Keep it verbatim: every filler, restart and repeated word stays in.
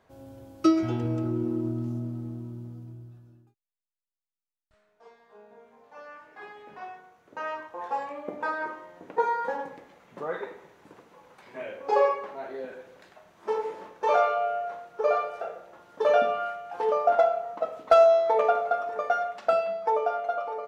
Break it? No, not yet.